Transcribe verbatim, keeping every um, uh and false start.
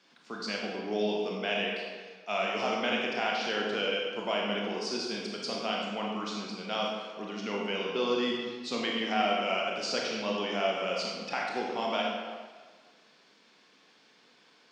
for example, the role of the medic. Uh, you'll have a medic attached there to provide medical assistance, but sometimes one person isn't enough, or there's no availability. So maybe you have, uh, at the section level, you have uh, some tactical combat